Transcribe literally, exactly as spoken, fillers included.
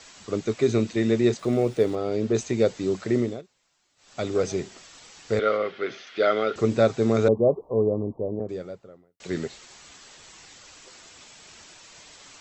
Pronto que es un thriller y es como tema investigativo criminal, algo así. Pero pues ya más contarte más allá, obviamente dañaría la trama del thriller.